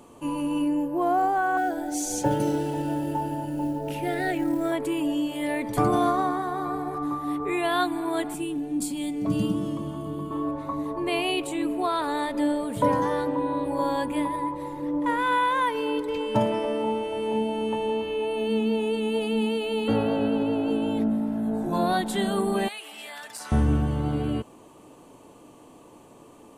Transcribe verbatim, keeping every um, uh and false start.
我心开我的耳朵，让我听见你每句话都让我更爱你。或者为